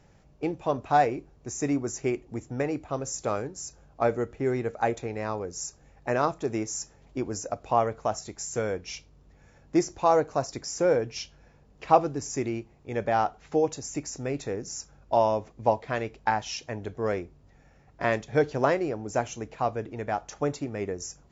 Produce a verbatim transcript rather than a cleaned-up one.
In Pompeii, the city was hit with many pumice stones over a period of eighteen hours, and after this, it was a pyroclastic surge. This pyroclastic surge covered the city in about four to six metres of volcanic ash and debris. And Herculaneum was actually covered in about twenty metres